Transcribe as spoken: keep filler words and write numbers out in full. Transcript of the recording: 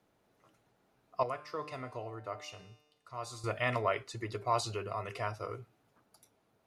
Electrochemical reduction causes the analyte to be deposited on the cathode.